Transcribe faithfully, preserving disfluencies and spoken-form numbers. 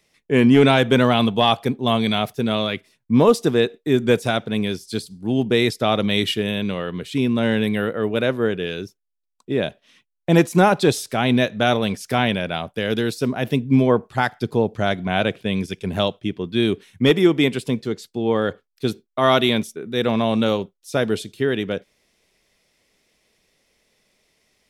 and you and I have been around the block long enough to know, like, most of it is, that's happening is just rule-based automation or machine learning or, or whatever it is. Yeah. And it's not just Skynet battling Skynet out there. There's some, I think, more practical, pragmatic things that can help people do. Maybe it would be interesting to explore, because our audience, they don't all know cybersecurity, but